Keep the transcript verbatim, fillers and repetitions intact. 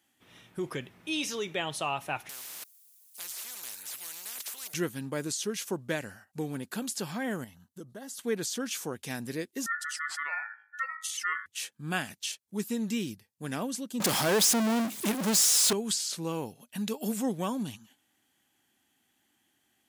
who could easily bounce off after. As humans, we're naturally driven by the search for better. But when it comes to hiring, the best way to search for a candidate is Match with Indeed. When I was looking to hire someone, it was so slow and overwhelming.